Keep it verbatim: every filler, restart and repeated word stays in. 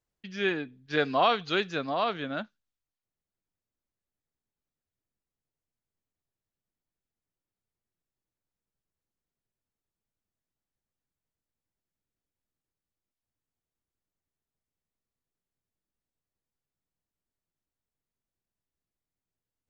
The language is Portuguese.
dezenove, dezoito, dezenove, né?